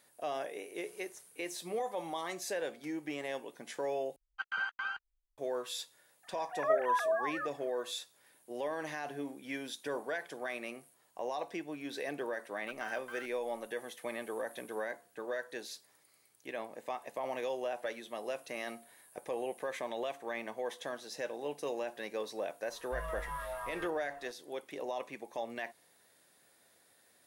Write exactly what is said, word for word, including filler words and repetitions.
Uh, it, it's, it's more of a mindset of you being able to control horse, talk to horse, read the horse, learn how to use direct reining. A lot of people use indirect reining. I have a video on the difference between indirect and direct. Direct is, you know, if I if I want to go left, I use my left hand. I put a little pressure on the left rein. The horse turns his head a little to the left and he goes left. That's direct pressure. Indirect is what a lot of people call neck.